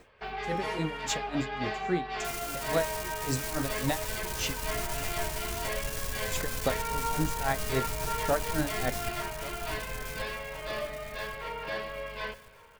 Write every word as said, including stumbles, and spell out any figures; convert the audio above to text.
Typically, when challenging a treat, what is more of a net shoot. Scripts like one-sided, start turn action.